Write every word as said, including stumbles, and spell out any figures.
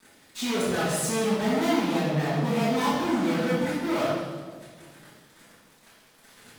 She was like seeing a many young men who had not been near her before.